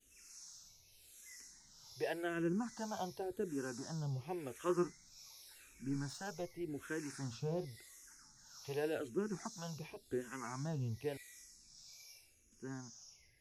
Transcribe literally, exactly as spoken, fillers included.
بأن على المحكمة أن تعتبر بأن محمد خضر بمثابة مخالف شاب خلال إصدار حكم بحقه عن أعمال كان